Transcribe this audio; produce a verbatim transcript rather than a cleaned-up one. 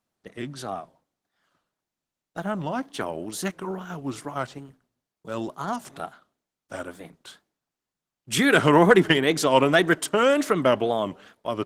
to exile. But unlike Joel, Zechariah was writing well after that event. Judah had already been exiled and they'd returned from Babylon by the